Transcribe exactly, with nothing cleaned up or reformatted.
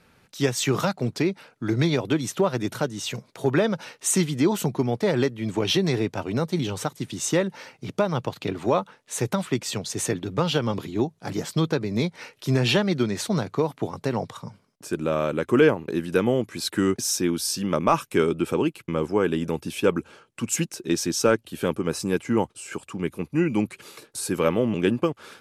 qui a su raconter le meilleur de l'histoire et des traditions. Problème, ces vidéos sont commentées à l'aide d'une voix générée par une intelligence artificielle, et pas n'importe quelle voix. Cette inflexion, c'est celle de Benjamin Briot, alias Nota Bene, qui n'a jamais donné son accord pour un tel emprunt. C'est de la, la colère, évidemment, puisque c'est aussi ma marque de fabrique. Ma voix, elle est identifiable tout de suite, et c'est ça qui fait un peu ma signature sur tous mes contenus. Donc, c'est vraiment mon gagne-pain.